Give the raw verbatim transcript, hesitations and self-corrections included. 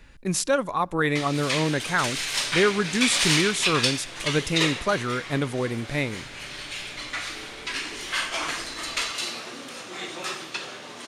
Instead of operating on their own account, they are reduced to mere servants of attaining pleasure and avoiding pain.